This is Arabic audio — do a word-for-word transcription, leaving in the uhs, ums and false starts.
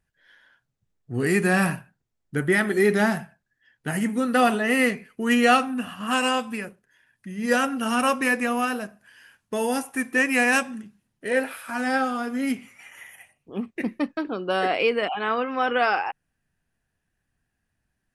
وايه ده؟ ده بيعمل ايه ده؟ ده هيجيب جون ده ولا ايه؟ ويا نهار ابيض، يا نهار ابيض يا ولد، بوظت الدنيا يا ابني. ايه الحلاوة دي؟ ده ايه ده؟ انا اول مرة